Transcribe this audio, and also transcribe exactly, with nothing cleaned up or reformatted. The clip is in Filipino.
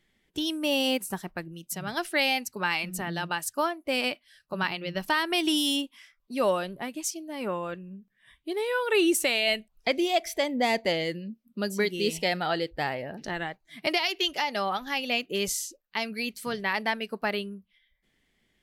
teammates, nakipag-meet sa mga friends, kumain sa labas konti, kumain with the family. Yun, I guess yun na yun. Yun na yung recent. At i-extend natin, mag-birthday schema ulit tayo. Charot. And then I think, ano, ang highlight is, I'm grateful na, ang dami ko pa ring